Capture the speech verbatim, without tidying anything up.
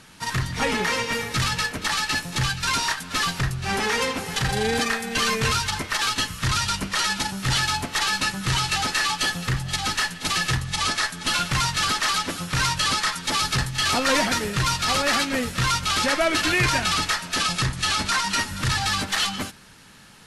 الله يحمي الله يحمي شباب جديده.